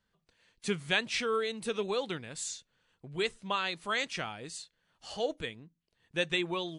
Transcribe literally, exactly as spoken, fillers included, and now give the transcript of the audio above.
to venture into the wilderness with my franchise, hoping that they will